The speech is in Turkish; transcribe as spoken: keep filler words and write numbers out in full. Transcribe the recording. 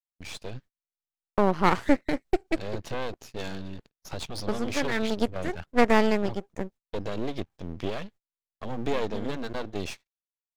işte. Oha. Evet evet yani saçma sapan bir Uzun şey dönem mi olmuştu gittin, herhalde. bedelli mi Yok, gittin? bedelli gittim bir ay ama bir Hı ayda hı. bile neler değişmiş.